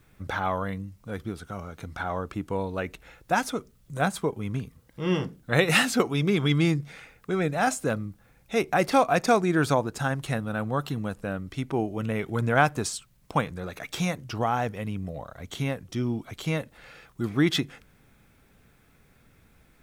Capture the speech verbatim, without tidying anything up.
empowering. Like people's like, oh, I can empower people. Like that's what that's what we mean, mm. right? That's what we mean. We mean we mean ask them. Hey, I tell I tell leaders all the time, Ken, when I'm working with them, people when they when they're at this point, and they're like, I can't drive anymore. I can't do. I can't. We're reaching.